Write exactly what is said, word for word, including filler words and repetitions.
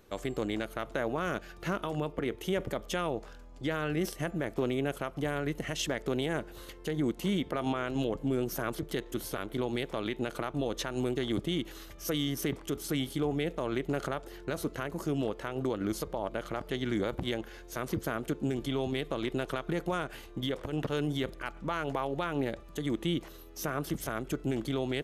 ดอลฟินตัวนี้นะครับแต่ว่าถ้าเอามาเปรียบเทียบกับเจ้า Yaris Hatchback ตัวนี้นะครับ Yaris Hatchback ตัวนี้จะอยู่ที่ประมาณโหมดเมือง สามสิบเจ็ดจุดสาม กิโลเมตรต่อลิตรนะครับโหมดชันเมืองจะอยู่ที่ สี่สิบจุดสี่ กิโลเมตรต่อลิตรนะครับแล้วสุดท้ายก็คือโหมดทางด่วนหรือสปอร์ตนะครับจะเหลือเพียง สามสิบสามจุดหนึ่ง กิโลเมตรต่อลิตรนะครับเรียกว่าเหยียบเพลินๆเหยียบอัดบ้างเบาบ้างเนี่ยจะอยู่ที่ สามสิบสามจุดหนึ่ง กิโลเมตร